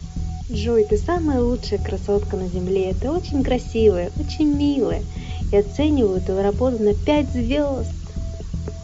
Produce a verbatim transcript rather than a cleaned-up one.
Джой, ты самая лучшая красотка на земле, ты очень красивая, очень милая. Я оцениваю твою работу на пять звезд.